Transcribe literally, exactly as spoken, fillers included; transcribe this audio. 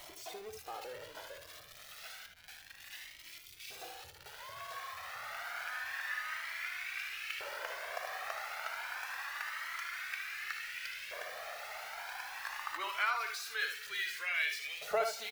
to his father and mother. Will Alex Smith please rise? And we'll Trustee